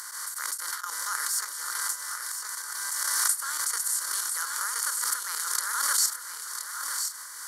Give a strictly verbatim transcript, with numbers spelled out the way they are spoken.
brings in how water circulates. Scientists need a breadth of information to understand